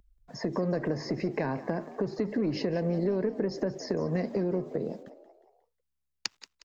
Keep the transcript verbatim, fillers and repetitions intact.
seconda classificata, costituisce la migliore prestazione europea.